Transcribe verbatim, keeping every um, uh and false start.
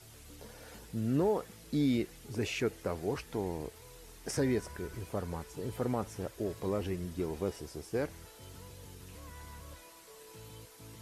но и за счет того, что советская информация, информация о положении дел в СССР